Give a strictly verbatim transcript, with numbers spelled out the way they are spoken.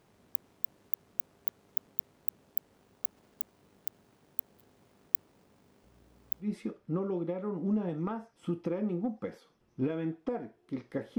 No lograron una vez más sustraer ningún peso. Lamentar que el cajero